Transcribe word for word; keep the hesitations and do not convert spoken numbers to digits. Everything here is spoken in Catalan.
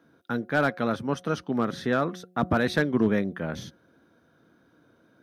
Encara que les mostres comercials apareixen groguenques.